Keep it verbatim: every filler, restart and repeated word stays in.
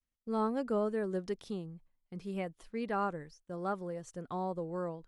Long ago there lived a king, and he had three daughters, the loveliest in all the world.